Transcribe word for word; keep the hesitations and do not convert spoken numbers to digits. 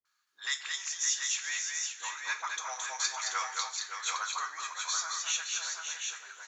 L'église est située dans le département français du Lot, sur la commune de Saint-Michel-Chalaignier.